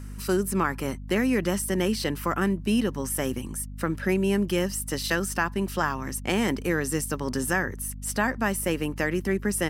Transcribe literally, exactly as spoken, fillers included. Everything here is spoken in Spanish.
Foods Market. They're your destination for unbeatable savings. From premium gifts to show-stopping flowers and irresistible desserts. Start by saving thirty-three percent